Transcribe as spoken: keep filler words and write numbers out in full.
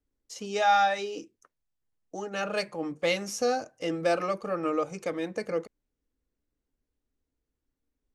si hay una recompensa en verlo cronológicamente, creo que